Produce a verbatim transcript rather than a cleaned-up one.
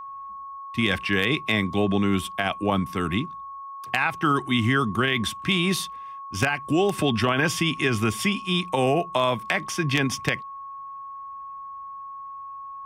T F J and Global News at one thirty. After we hear Greg's piece, Zach Wolf will join us. He is the C E O of Exigence Tech.